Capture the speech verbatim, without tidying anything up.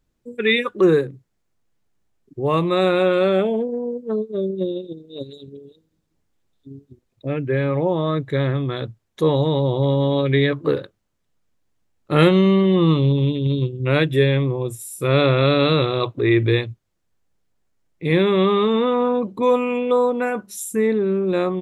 فريق وما أدراك ما الطارق النجم الثاقب إن كل نفس لم